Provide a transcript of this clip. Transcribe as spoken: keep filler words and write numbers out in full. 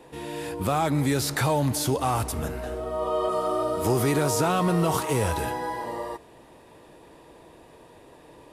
wagen wir es kaum zu atmen, wo weder Samen noch Erde